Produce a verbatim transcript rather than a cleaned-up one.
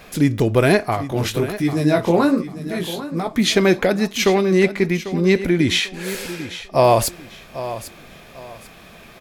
dobre a konštruktívne nejako, len vieš, napíšeme kadečo niekedy nepríliš. A